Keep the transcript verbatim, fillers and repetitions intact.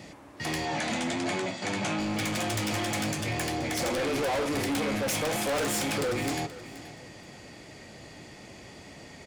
São menos o áudio e o vídeo não está tão fora de sincronia.